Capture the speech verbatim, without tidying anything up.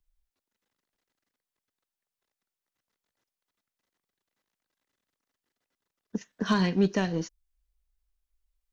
はい、見たいです。